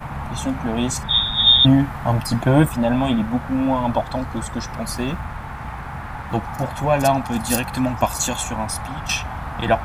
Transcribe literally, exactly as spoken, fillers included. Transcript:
l'impression que le risque diminue un petit peu. Finalement, il est beaucoup moins important que ce que je pensais. Donc pour toi, là, on peut directement partir sur un speech et leur